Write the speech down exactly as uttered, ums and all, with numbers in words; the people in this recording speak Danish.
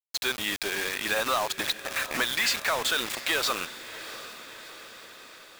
den i et, øh, i et andet afsnit. Men leasingkarusellen fungerer sådan.